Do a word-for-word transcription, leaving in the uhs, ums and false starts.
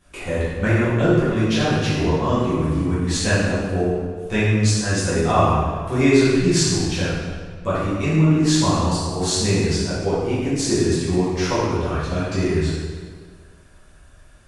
Ked may not openly challenge you or argue with you when you stand up for things as they are, for he is a peaceable chap, but he inwardly smiles or sneers at what he considers your troglodyte ideas.